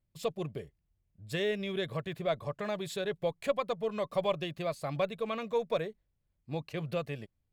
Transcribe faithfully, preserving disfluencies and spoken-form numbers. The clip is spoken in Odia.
ବର୍ଷ ପୂର୍ବେ ଜେ.ଏନ୍.ୟୁ.ରେ ଘଟିଥିବା ଘଟଣା ବିଷୟରେ ପକ୍ଷପାତପୂର୍ଣ୍ଣ ଖବର ଦେଇଥିବା ସାମ୍ବାଦିକମାନଙ୍କ ଉପରେ ମୁଁ କ୍ଷୁବ୍ଧ ଥିଲି।